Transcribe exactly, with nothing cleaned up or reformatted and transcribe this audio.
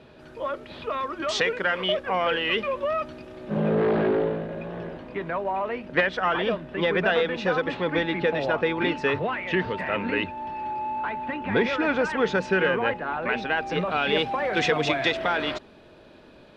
Przykro mi, Oli. Wiesz, Oli, nie wydaje mi się, żebyśmy byli kiedyś na tej ulicy. Cicho, Stanley. Myślę, że słyszę syrenę. Masz rację, Oli. Tu się musi gdzieś palić.